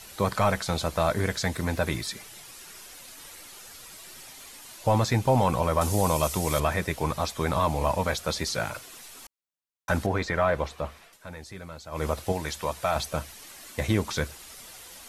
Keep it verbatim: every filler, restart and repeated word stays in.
tuhatkahdeksansataayhdeksänkymmentäviisi. Huomasin pomon olevan huonolla tuulella heti kun astuin aamulla ovesta sisään. Hän puhisi raivosta, hänen silmänsä olivat pullistua päästä, ja hiukset,